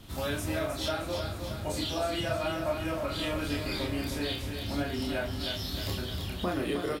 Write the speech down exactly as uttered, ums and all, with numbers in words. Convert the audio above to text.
poder seguir avanzando, o si todavía van partido a partido desde que comience una liguilla. Bueno, yo creo